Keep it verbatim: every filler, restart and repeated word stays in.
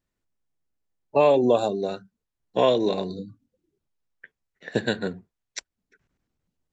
Allah Allah. Allah Allah.